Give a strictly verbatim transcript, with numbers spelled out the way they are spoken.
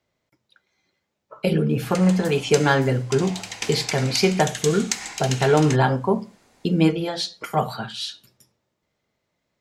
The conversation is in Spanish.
El uniforme tradicional del club es camiseta azul, pantalón blanco y medias rojas.